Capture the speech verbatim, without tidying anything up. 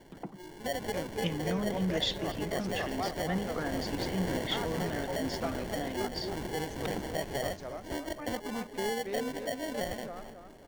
In non-English-speaking countries, many brands use English or American-style names.